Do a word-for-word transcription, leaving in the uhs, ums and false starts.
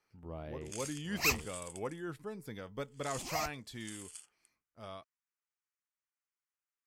Right. What, what do you right. think of? What do your friends think of? But but I was trying to uh,